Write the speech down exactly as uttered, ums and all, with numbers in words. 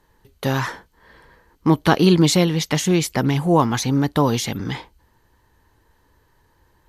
Mutta ilmiselvistä syistä me huomasimme toisemme.